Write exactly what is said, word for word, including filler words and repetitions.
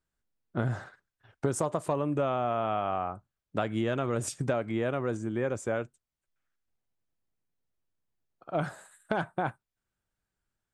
É. O pessoal tá falando da, da Guiana, Brasi- da Guiana brasileira, certo?